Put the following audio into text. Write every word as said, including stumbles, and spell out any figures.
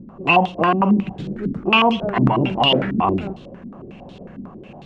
Um, um, um, um, um, um.